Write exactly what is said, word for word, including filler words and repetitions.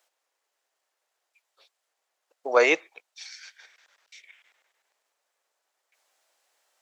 वही